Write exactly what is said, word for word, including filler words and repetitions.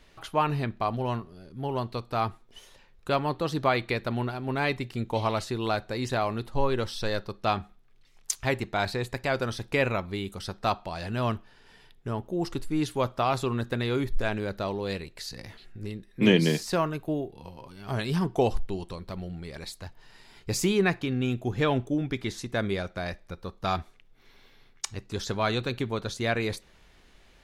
Kaksi vanhempaa, mulla on, mulla on tota, kyllä mulla on tosi vaikeaa mun, mun äitikin kohdalla sillä, että isä on nyt hoidossa ja tota, äiti pääsee sitä käytännössä kerran viikossa tapaa, ja ne on, ne on kuusikymmentäviisi vuotta asunut, että ne ei ole yhtään yötä ollut erikseen. Niin, niin, niin. Se on niinku, ihan kohtuutonta mun mielestä. Ja siinäkin niinku he on kumpikin sitä mieltä, että, tota, että jos se vaan jotenkin voitaisiin järjestää,